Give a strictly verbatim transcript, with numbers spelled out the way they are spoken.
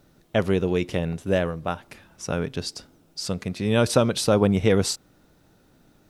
every other weekend there and back. So it just sunk into, you know, so much so when you hear us